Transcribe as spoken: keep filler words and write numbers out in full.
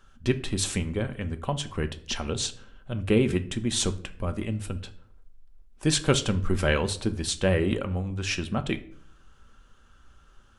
dipped his finger in the consecrated chalice, and gave it to be sucked by the infant. This custom prevails to this day among the schismatic.